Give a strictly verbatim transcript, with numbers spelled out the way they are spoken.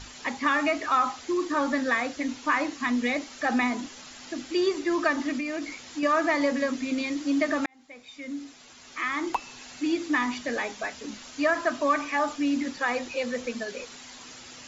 a target of two thousand likes and five hundred comments. So please do contribute your valuable opinion in the comment section and please smash the like button. Your support helps me to thrive every single day.